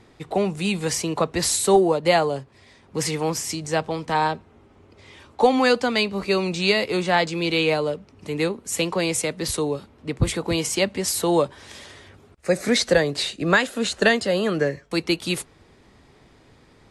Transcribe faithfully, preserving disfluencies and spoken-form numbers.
de convívio, assim, com a pessoa dela, vocês vão se desapontar. Como eu também, porque um dia eu já admirei ela, entendeu? Sem conhecer a pessoa. Depois que eu conheci a pessoa, foi frustrante. E mais frustrante ainda foi ter que